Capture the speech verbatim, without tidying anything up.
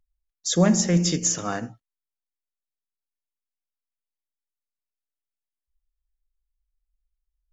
Seg wansi ay tt-id-sɣan?